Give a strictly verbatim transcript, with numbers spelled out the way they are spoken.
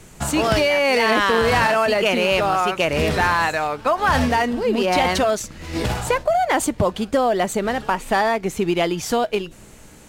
Si Hola, quieren claro, estudiar, hola si queremos, chicos. Si queremos. Claro, ¿cómo andan, Muy muchachos? Bien. ¿Se acuerdan hace poquito, la semana pasada, que se viralizó el